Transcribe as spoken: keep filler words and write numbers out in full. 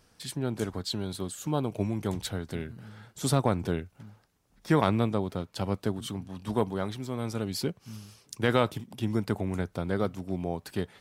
칠십 년대를 거치면서 수많은 고문 경찰들, 음. 수사관들 음. 기억 안 난다고 다 잡아떼고 지금 뭐 누가 뭐 양심선언한 사람 있어요? 음. 내가 김, 김근태 고문했다. 내가 누구 뭐 어떻게